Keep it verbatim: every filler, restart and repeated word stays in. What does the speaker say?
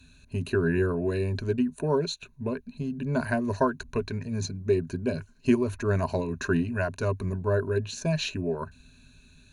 He carried her away into the deep forest, but he did not have the heart to put an innocent babe to death. He left her in a hollow tree, wrapped up in the bright red sash she wore.